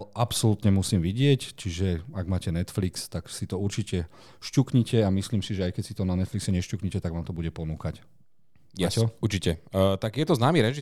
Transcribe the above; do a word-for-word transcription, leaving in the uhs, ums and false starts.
absolútne musím vidieť, čiže ak máte Netflix, tak si to určite šťuknite a myslím si, že aj keď si to na Netflixe nešťuknite, tak vám to bude ponúkať. Yes, určite. Uh, tak je to známy režisér,